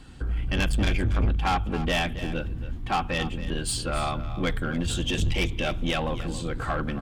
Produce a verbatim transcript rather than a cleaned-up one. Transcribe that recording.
and that's measured from the top of the deck to the top edge of this uh, wicker, and this is just taped up yellow because it's a carbon